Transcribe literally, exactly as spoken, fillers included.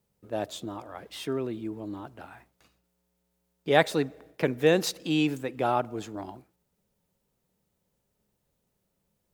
That's not right. Surely you will not die. He actually convinced Eve that God was wrong.